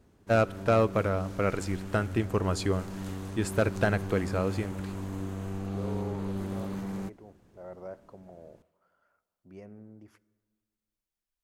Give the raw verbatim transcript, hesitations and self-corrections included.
adaptado para, para recibir tanta información y estar tan actualizado siempre? Yo, la verdad es como bien difícil